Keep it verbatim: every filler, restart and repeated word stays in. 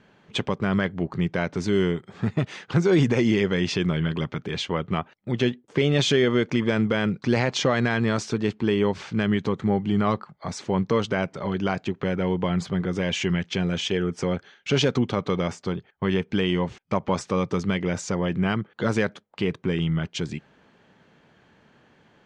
csapatnál megbukni, tehát az ő, az ő idei éve is egy nagy meglepetés volt. Na. Úgyhogy fényesre jövő Clevelandben lehet sajnálni azt, hogy egy playoff nem jutott Mobleynak, az fontos, de hát ahogy látjuk például Barnes meg az első meccsen lesérült, szóval sose tudhatod azt, hogy, hogy egy playoff tapasztalat az meg lesz-e vagy nem. Azért két play-in meccs az így.